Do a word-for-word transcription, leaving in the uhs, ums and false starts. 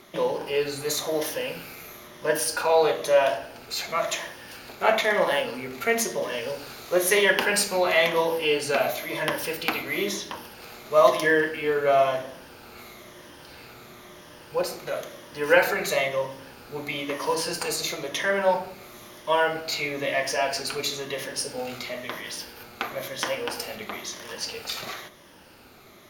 is this whole thing. Let's call it uh, not, not terminal angle, your principal angle. Let's say your principal angle is uh, three hundred fifty degrees. Well, your your uh, what's the the reference angle will be the closest distance from the terminal arm to the x-axis, which is a difference of only ten degrees. Reference angle is ten degrees in this case.